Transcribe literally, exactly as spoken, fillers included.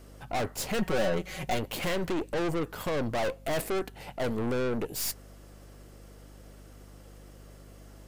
are temporary and can be overcome by effort and learned skills.